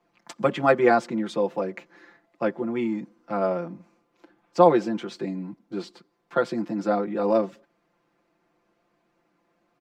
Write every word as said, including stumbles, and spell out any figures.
But you might be asking yourself, like, like when we, uh, it's always interesting just pressing things out. I love